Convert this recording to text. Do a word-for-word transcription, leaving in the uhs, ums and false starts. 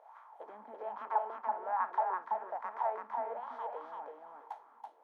idan ka je aka yi tambaya akan akan da aka yi tarihi da yawa